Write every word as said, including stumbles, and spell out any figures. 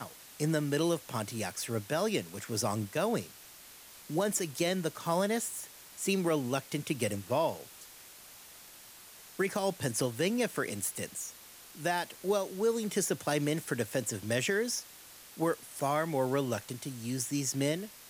in the middle of Pontiac's rebellion, which was ongoing. Once again, the colonists seemed reluctant to get involved. Recall Pennsylvania, for instance, that, while willing to supply men for defensive measures, were far more reluctant to use these men